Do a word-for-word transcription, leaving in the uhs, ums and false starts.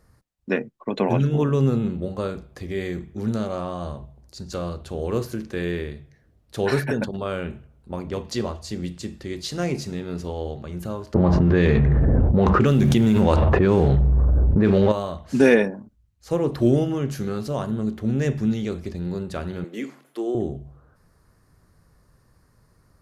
네, 듣는 그러더라가지고. 걸로는 뭔가 되게 우리나라 진짜 저 어렸을 때, 저 어렸을 때는 정말 막 옆집, 앞집, 윗집 되게 친하게 지내면서 막 인사했던 것 같은데 뭔가 그런 느낌인 것 같아요. 근데 뭔가 네, 서로 도움을 주면서 아니면 그 동네 분위기가 그렇게 된 건지 아니면 미국도